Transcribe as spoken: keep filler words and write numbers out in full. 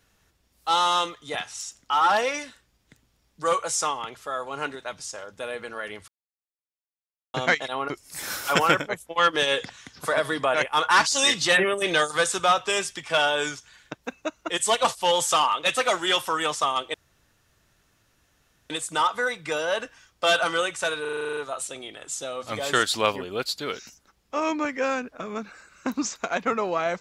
Um, yes. I wrote a song for our one hundredth episode that I've been writing for. Um, and I want to I want to perform it for everybody. I'm actually genuinely nervous about this because it's like a full song. It's like a real for real song. And it's not very good, but I'm really excited about singing it. So if you I'm guys sure it's lovely. Let's do it. Oh my god. I'm, I'm sorry. I don't know why I